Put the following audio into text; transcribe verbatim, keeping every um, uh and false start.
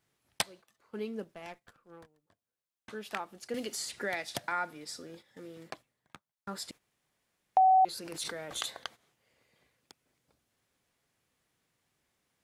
like, putting the back chrome. First off, it's gonna get scratched, obviously. I mean, how stupid obviously get scratched.